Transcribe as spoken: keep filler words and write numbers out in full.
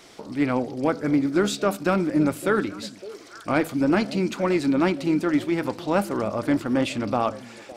you know, what, I mean, there's stuff done in the thirties, all right? From the nineteen twenties and the nineteen thirties, we have a plethora of information about